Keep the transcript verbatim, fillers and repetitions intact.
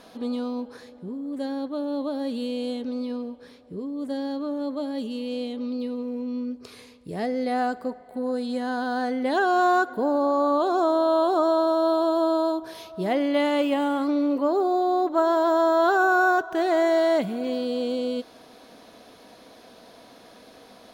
Mnyo Yuda Baba Ye Mnyo Yuda Baba Ye Mnyo Yalla Koko Yalla Ko Yalla Yango Bate